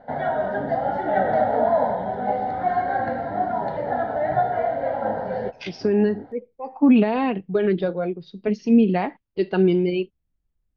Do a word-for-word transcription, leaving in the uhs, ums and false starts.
실력 원정되고 실력되고 Suena espectacular. Bueno, yo hago algo súper similar. Yo también me dedico